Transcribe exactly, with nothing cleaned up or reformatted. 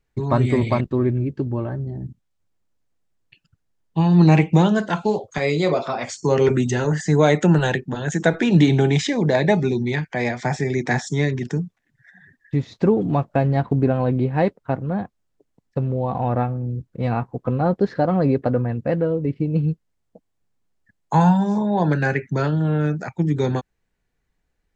Oh iya iya. dipantul-pantulin gitu bolanya. Oh menarik banget. Aku kayaknya bakal explore lebih jauh sih. Wah itu menarik banget sih. Tapi di Indonesia udah ada belum ya kayak fasilitasnya gitu? Justru makanya aku bilang lagi hype karena semua orang yang aku kenal tuh sekarang lagi pada main pedal di sini. Oh menarik banget. Aku juga mau.